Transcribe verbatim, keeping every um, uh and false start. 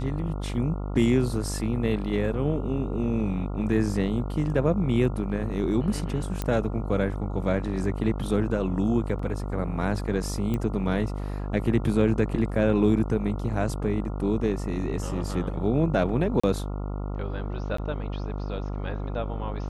ele tinha um peso, assim, né? Ele era um, um, um desenho que ele dava medo, né? Eu, eu me sentia assustado com Coragem com Covarde. Aquele episódio da lua, que aparece aquela máscara assim e tudo mais. Aquele episódio daquele cara loiro também que raspa ele todo. Esse, esse, esse, uhum. esse dava, um, dava um negócio. Eu lembro exatamente os episódios que mais me davam mal-estar.